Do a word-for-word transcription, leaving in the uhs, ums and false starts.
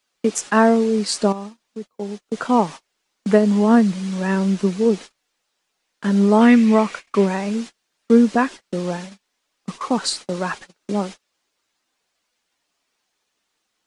Its arrowy star recalled the car, then winding round the wood, and lime rock grey threw back the ray across the rapid flood.